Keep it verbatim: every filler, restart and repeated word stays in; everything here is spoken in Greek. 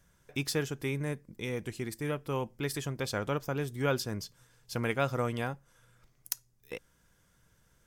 Ήξερες ότι είναι ε, το χειριστήριο από το PlayStation τέσσερα. Τώρα που θα λες DualSense σε μερικά χρόνια,